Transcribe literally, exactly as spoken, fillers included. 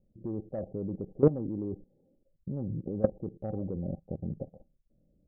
или старшая лига с Кремой, или, ну, вообще поруганная, скажем так.